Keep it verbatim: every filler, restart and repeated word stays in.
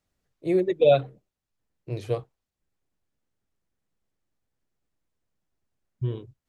因为那个你说，嗯。